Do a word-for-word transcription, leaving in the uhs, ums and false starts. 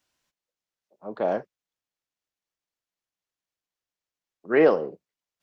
Okay. Really?